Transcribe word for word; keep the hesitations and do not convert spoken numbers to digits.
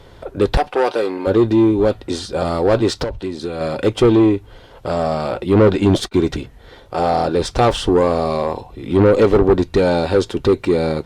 the tapped water in Maridi, what is uh, what is stopped is uh, actually uh, you know, the insecurity. Uh, the staffs were, you know, everybody uh, has to take uh,